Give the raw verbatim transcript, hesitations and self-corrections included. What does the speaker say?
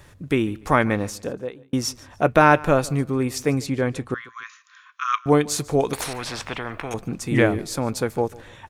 be Prime Minister, that he's a bad person who believes things you don't agree with, uh, won't support the causes that are important to you, yeah. so on and so forth.